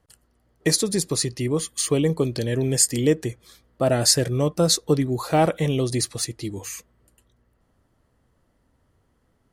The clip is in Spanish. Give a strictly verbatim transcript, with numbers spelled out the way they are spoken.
Estos dispositivos suelen contener un estilete para hacer notas o dibujar en los dispositivos.